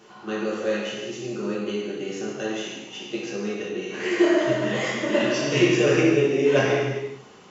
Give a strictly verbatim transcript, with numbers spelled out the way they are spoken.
my girlfriend she sees me going day to day sometimes she she takes away the day she takes away the day like